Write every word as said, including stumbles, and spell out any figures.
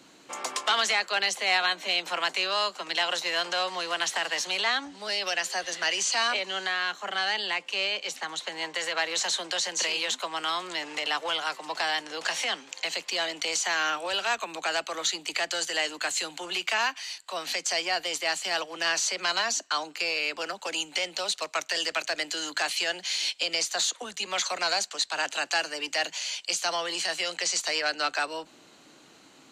Vamos ya con este avance informativo con Milagros Bidondo. Muy buenas tardes, Mila. Muy buenas tardes, Marisa. En una jornada en la que estamos pendientes de varios asuntos, entre sí. ellos, como no, de la huelga convocada en educación. Efectivamente, esa huelga convocada por los sindicatos de la educación pública, con fecha ya desde hace algunas semanas, aunque, bueno, con intentos por parte del Departamento de Educación en estas últimas jornadas, pues para tratar de evitar esta movilización que se está llevando a cabo